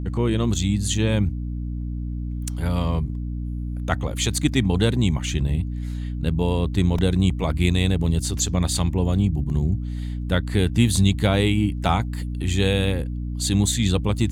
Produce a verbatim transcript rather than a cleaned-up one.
jako jenom říct, že uh, takhle, všechny ty moderní mašiny, nebo ty moderní pluginy, nebo něco třeba na samplovaní bubnů, tak ty vznikají tak, že si musíš zaplatit